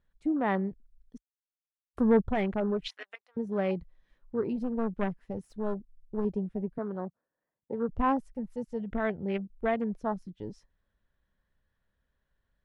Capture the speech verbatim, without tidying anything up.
Two men from a plank on which the victim is laid were eating their breakfast while waiting for the criminal. The repast consisted apparently of bread and sausages.